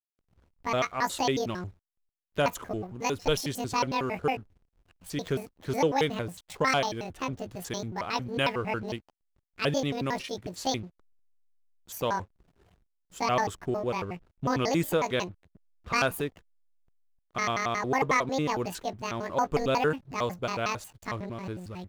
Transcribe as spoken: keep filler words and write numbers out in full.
But uh, I'll, I'll say, you know, that's, that's cool. cool. That's especially since I've never heard. heard see, because Lil Wayne has tried and attempted to sing, but I've never heard Nicki. I didn't even know she could sing. So, so that was cool, whatever. Mona Lisa, again, classic. Uh, what about me? I would have skipped that one. Open Letter, that was badass. Talking about his, like,